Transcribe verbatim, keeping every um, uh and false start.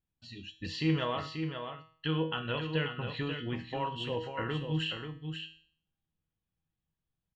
is similar, similar to and after compute with forms of Erebus,